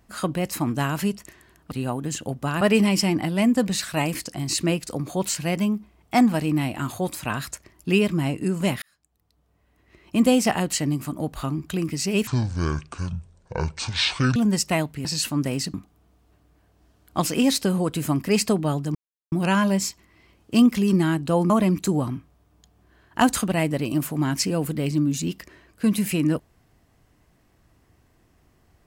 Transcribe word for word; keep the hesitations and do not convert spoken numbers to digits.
Gebed van David, Jodes opbaar, waarin hij zijn ellende beschrijft en smeekt om Gods redding en waarin hij aan God vraagt, leer mij uw weg. In deze uitzending van Opgang klinken zeven werken uit verschillende stijlpieces van deze. Als eerste hoort u van Cristobal de Morales, Inclina Donorem Tuam. Uitgebreidere informatie over deze muziek kunt u vinden